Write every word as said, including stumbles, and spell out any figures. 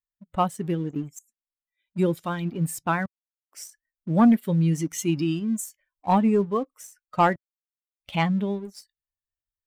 of possibilities. You'll find inspiring books, wonderful music C Ds, audiobooks, card, candles,